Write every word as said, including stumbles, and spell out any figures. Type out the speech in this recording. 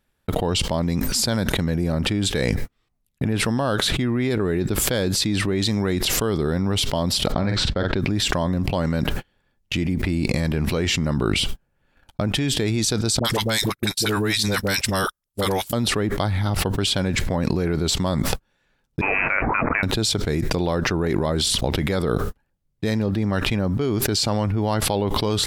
the corresponding Senate committee on Tuesday. In his remarks, he reiterated the Fed sees raising rates further in response to unexpectedly strong employment, G D P, and inflation numbers. On Tuesday, he said the central bank would consider raising their benchmark federal funds rate by half a percentage point later this month. They anticipate the larger rate rise altogether. Daniel DiMartino Booth is someone who I follow closely